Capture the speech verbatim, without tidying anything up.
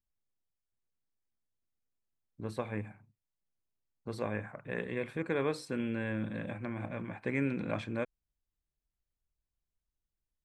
ده صحيح. ده صحيح، هي الفكرة بس إن إحنا مح- محتاجين عشان